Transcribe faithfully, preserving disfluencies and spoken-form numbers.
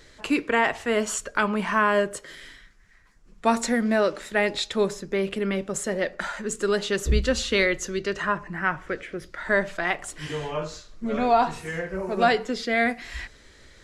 Cooked breakfast, and we had buttermilk French toast with bacon and maple syrup. It was delicious. We just shared, so we did half and half, which was perfect. You know us. You know us. We'd like to share.